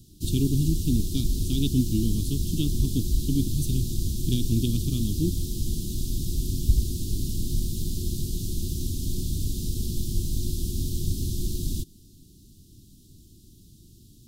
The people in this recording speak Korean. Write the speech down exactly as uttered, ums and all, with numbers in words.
제로로 해줄 테니까 싸게 돈 빌려가서 투자도 하고 소비도 하세요. 그래야 경제가 살아나고